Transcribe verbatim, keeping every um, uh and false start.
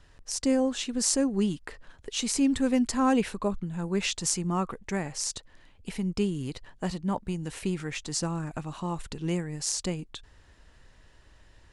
Still, she was so weak that she seemed to have entirely forgotten her wish to see Margaret dressed, if indeed that had not been the feverish desire of a half-delirious state.